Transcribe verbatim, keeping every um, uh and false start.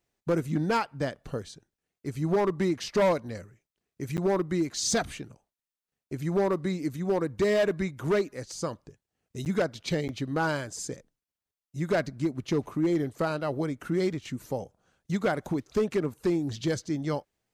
But if you're not that person, if you want to be extraordinary, if you want to be exceptional, if you want to be, if you want to dare to be great at something, then you got to change your mindset. You got to get with your creator and find out what he created you for. You got to quit thinking of things just in your